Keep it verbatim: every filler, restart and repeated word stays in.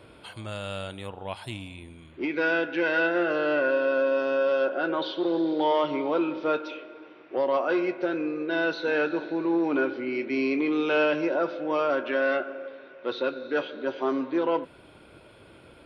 الرحمن الرحيم إذا جاء نصر الله والفتح ورأيت الناس يدخلون في دين الله أفواجا فسبح بحمد ربك